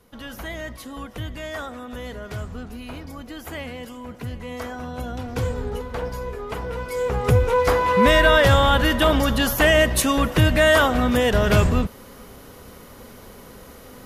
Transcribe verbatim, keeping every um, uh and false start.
मुझसे छूट गया मेरा रब भी मुझसे रूठ गया, मेरा यार जो मुझसे छूट गया मेरा रब